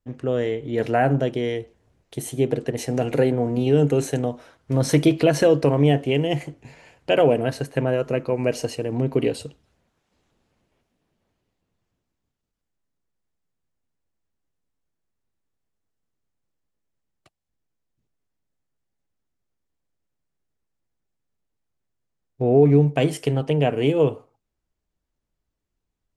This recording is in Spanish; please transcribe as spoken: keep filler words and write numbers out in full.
ejemplo, de Irlanda, que, que sigue perteneciendo al Reino Unido, entonces no, no sé qué clase de autonomía tiene, pero bueno, eso es tema de otra conversación, es muy curioso. Uy, un país que no tenga río.